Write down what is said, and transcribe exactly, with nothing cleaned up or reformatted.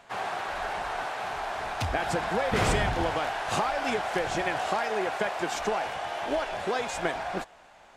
That's a great example of a highly efficient and highly effective strike. What placement!